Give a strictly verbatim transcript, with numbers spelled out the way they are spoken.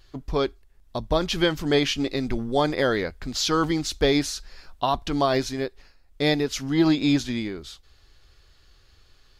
to put a bunch of information into one area, conserving space, optimizing it, and it's really easy to use.